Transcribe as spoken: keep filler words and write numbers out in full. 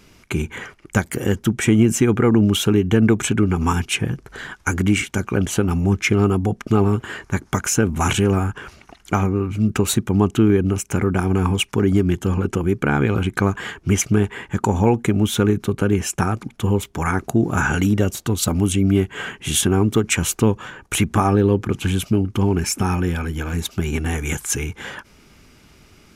tak tu pšenici opravdu museli den dopředu namáčet a když takhle se namočila, nabobtnala, tak pak se vařila. A to si pamatuju, jedna starodávná hospodyně mi tohle to vyprávěla. Říkala, my jsme jako holky museli to tady stát u toho sporáku a hlídat to samozřejmě, že se nám to často připálilo, protože jsme u toho nestáli, ale dělali jsme jiné věci.